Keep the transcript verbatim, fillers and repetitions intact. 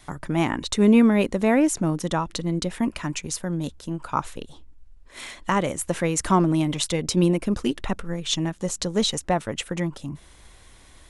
or command to enumerate the various modes adopted in different countries for making coffee. That is the phrase commonly understood to mean the complete preparation of this delicious beverage for drinking.